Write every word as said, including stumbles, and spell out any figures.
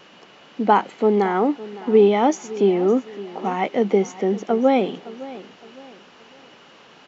But for now, we are still quite a distance away.